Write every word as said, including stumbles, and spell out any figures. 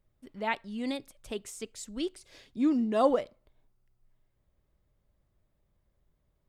That unit takes six weeks. You know it.